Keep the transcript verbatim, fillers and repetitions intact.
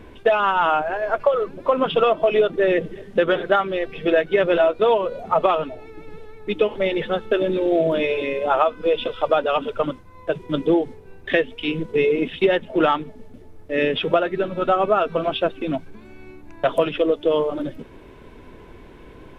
הכל, כל מה שלא יכול להיות לבן אדם בשביל להגיע ולעזור, עברנו. פתאום נכנס אלינו הרב של חב"ד, הרב של קטמנדו חזקי, והפתיע את כולם, שהוא בא להגיד לנו תודה רבה על כל מה שעשינו. אתה יכול לשאול אותו,